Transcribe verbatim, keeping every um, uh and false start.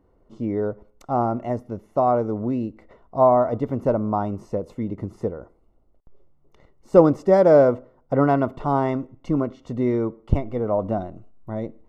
here um, as the thought of the week are a different set of mindsets for you to consider. So instead of, I don't have enough time, too much to do, can't get it all done, right?